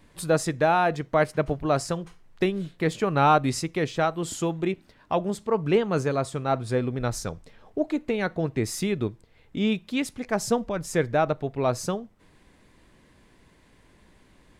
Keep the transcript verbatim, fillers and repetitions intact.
da cidade, parte da população tem questionado e se queixado sobre alguns problemas relacionados à iluminação. O que tem acontecido e que explicação pode ser dada à população?